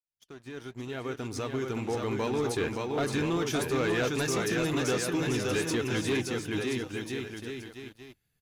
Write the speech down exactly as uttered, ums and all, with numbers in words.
Что держит меня в этом забытом Богом болоте, одиночество и относительная недоступность для тех людей, тех людей, людей, людей, людей.